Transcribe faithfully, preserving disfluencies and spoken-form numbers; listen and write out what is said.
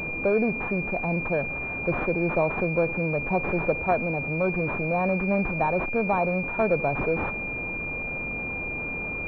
thirty-two to enter. The city is also working with Texas Department of Emergency Management that is providing charter buses